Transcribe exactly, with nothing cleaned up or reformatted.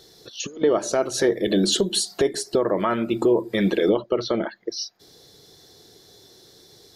Suele basarse en el subtexto romántico entre dos personajes.